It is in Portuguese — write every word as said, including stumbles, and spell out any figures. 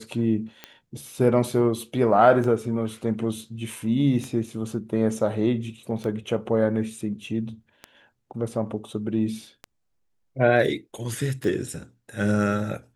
que serão seus pilares assim nos tempos difíceis, se você tem essa rede que consegue te apoiar nesse sentido, conversar um pouco sobre isso. Ai, com certeza. Ah,